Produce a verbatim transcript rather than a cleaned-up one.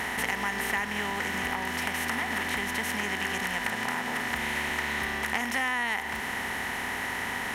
and First Samuel in the Old Testament, which is just near the beginning of the Bible. And uh,